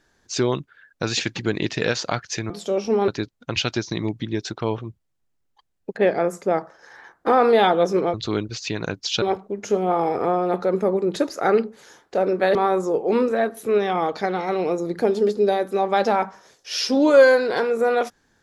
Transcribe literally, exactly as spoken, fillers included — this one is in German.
Also ich würde lieber in E T Fs, Aktien, Hattest du auch schon mal. anstatt jetzt, anstatt jetzt eine Immobilie zu kaufen Okay, alles klar. Ähm, ja, das sind und so investieren, als statt. noch gute, äh, noch ein paar gute Tipps an. Dann werde ich mal so umsetzen. Ja, keine Ahnung. Also wie könnte ich mich denn da jetzt noch weiter schulen im Sinne